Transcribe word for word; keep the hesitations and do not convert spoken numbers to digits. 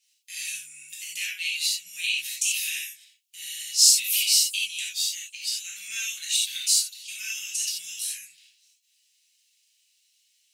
Um, en daarmee dus mooie inventieve uh, snufjes in je jas. Hè? Extra lange mouw. En als je fietst, dat je mouwen altijd omhoog gaan.